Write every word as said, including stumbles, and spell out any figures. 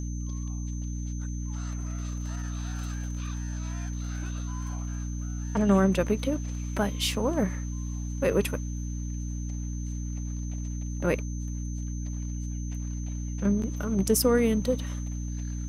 I don't know where I'm jumping to, but sure. Wait, which way? Wait. I'm, I'm disoriented.